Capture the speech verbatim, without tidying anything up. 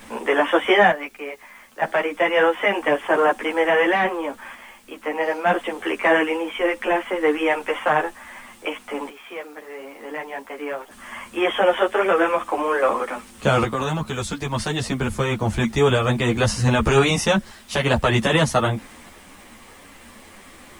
de la sociedad, de que la paritaria docente, al ser la primera del año y tener en marzo implicado el inicio de clases, debía empezar este, en diciembre de, del año anterior. Y eso nosotros lo vemos como un logro. Claro, recordemos que en los últimos años siempre fue conflictivo el arranque de clases en la provincia, ya que las paritarias arrancaron